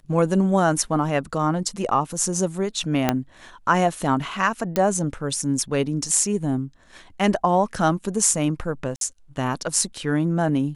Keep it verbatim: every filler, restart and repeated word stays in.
More than once, when I have gone into the offices of rich men, I have found half a dozen persons waiting to see them, and all come for the same purpose, that of securing money.